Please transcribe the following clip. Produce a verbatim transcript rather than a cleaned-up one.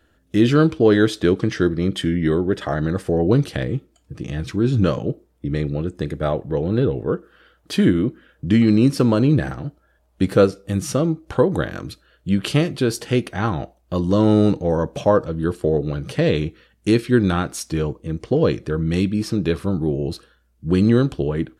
Is your employer still contributing to your retirement or four oh one k? If the answer is no, you may want to think about rolling it over. Two, do you need some money now? Because in some programs, you can't just take out a loan or a part of your four oh one k if you're not still employed. There may be some different rules when you're employed